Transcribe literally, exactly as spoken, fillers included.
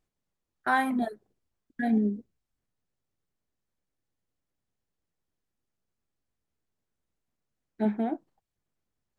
Aynen. Aynen. Aha.